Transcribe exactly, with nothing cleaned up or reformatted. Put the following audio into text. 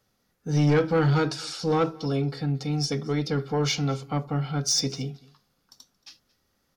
The Upper Hutt floodplain contains the greater portion of Upper Hutt City.